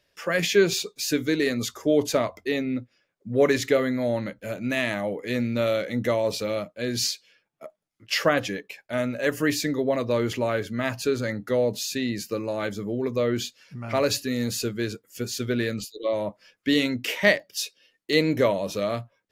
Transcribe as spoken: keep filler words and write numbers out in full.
precious civilians caught up in what is going on uh, now in uh, in Gaza is uh, tragic, and every single one of those lives matters, and God sees the lives of all of those Amen. Palestinian civ civilians that are being kept in Gaza